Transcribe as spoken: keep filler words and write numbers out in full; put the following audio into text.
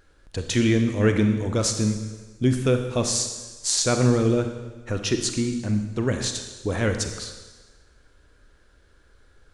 Tertullian, Origen, Augustine, Luther, Huss, Savonarola, Helchitsky, and the rest were heretics.